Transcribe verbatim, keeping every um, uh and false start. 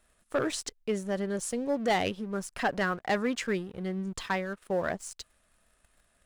First is that in a single day he must cut down every tree in an entire forest.